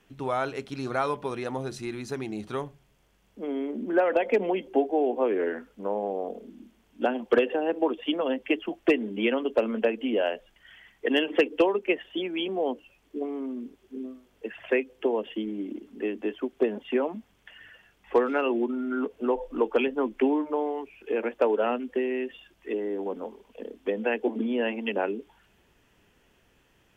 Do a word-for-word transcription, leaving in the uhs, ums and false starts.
Dual, equilibrado, podríamos decir, viceministro. La verdad que muy poco, Javier. No, las empresas de porcino es que suspendieron totalmente actividades. En el sector que sí vimos un, un efecto así de, de suspensión fueron algunos lo, locales nocturnos, eh, restaurantes, eh, bueno, eh, ventas de comida en general.